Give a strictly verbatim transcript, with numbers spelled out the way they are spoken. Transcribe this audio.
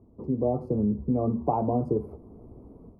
T bucks, and you know, in five months, if